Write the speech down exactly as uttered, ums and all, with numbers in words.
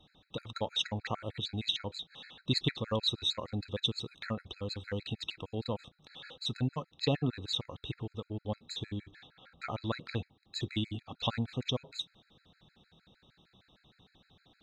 that have got strong track records in these jobs. These people are also the sort of individuals that the current employers are very keen to keep a hold of. So they're not generally the sort of people that will want to, are likely to be applying for jobs.